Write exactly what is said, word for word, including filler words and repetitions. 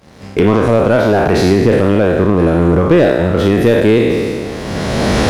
Hemos dejado atrás la presidencia española de turno de la Unión Europea, una presidencia que